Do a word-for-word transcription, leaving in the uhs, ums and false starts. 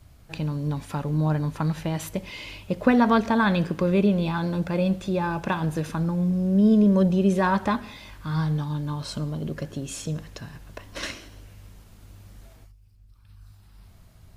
che non, non fa rumore, non fanno feste, e quella volta l'anno in cui i poverini hanno i parenti a pranzo e fanno un minimo di risata, ah no, no, sono maleducatissime. Cioè,